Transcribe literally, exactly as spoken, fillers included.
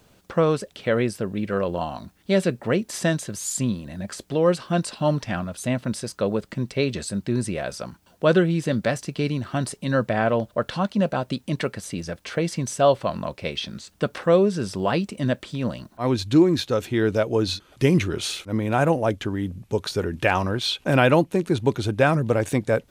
Prose carries the reader along. He has a great sense of scene and explores Hunt's hometown of San Francisco with contagious enthusiasm. Whether he's investigating Hunt's inner battle or talking about the intricacies of tracing cell phone locations, the prose is light and appealing. I was doing stuff here that was dangerous. I mean, I don't like to read books that are downers, and I don't think this book is a downer, but I think that